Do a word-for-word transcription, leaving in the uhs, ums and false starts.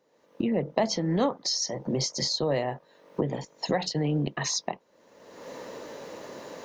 "You had better not," said Mister Sawyer, with a threatening aspect.